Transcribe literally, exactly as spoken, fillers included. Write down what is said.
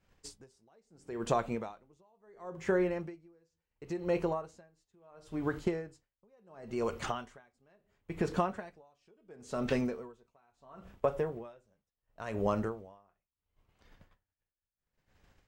this, this license they were talking about. It was all very arbitrary and ambiguous. It didn't make a lot of sense to us. We were kids. We had no idea what contracts meant, because contract law should have been something that there was a class on, but there wasn't. And I wonder why.